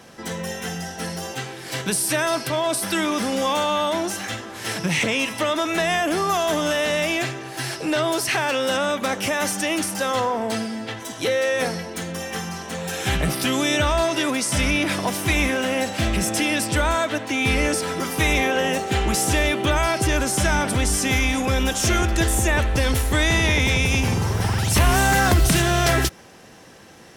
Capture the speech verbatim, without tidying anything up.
The sound pours through the walls, the hate from a man who only knows how to love by casting stones, yeah. And through it all do we see or feel it? His tears dry but the ears reveal it. We stay blind to the signs we see when the truth could set them free.